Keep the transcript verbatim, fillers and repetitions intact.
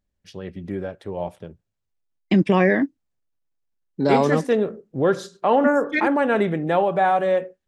Actually, if you do that too often. Employer? No, Interesting. No. Worst owner, I might not even know about it.